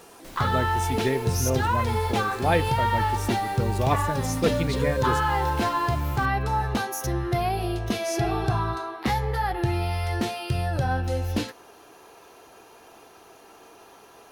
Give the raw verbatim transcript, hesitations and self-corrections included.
I'd like to see Davis Mills running for his life. I'd like to see the Bills offense clicking again. Just